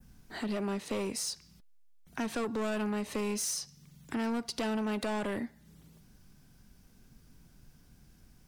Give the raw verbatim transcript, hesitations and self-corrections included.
had hit my face. I felt blood on my face, and I looked down at my daughter.